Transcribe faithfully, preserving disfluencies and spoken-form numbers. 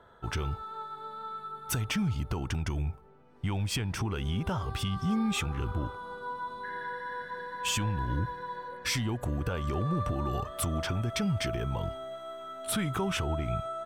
斗争。在这一斗争中，涌现出了一大批英雄人物。匈奴是由古代游牧部落组成的政治联盟，最高首领